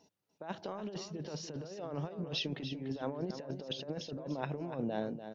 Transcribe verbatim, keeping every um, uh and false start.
وقت آن رسیده تا صدای آنهایی باشیم که دیر زمانی است از داشتن صدا محروم مانده‌اند.